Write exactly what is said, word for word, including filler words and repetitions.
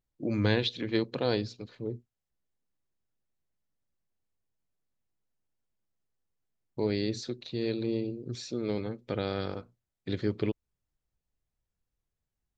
O mestre veio pra isso, não foi? Foi isso que ele ensinou, né? Para ele veio pelo